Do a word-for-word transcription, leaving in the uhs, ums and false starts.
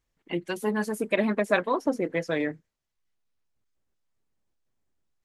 Entonces, no sé si quieres empezar vos o si empiezo yo.